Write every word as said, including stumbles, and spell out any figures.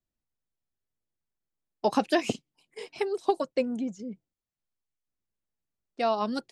어 갑자기 햄버거 땡기지. 야 아무튼